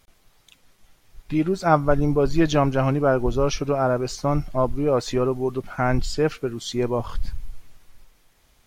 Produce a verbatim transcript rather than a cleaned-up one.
دیروز اولین بازی جام جهانی برگزار شد و عربستان آبروی آسیا رو برد و پنج صفر به روسیه باخت.